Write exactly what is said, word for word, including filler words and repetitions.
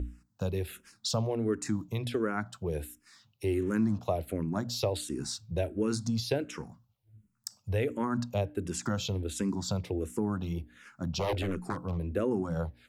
that if someone were to interact with a lending platform like Celsius that was decentral, they aren't at the discretion of a single central authority, a judge in a courtroom in Delaware,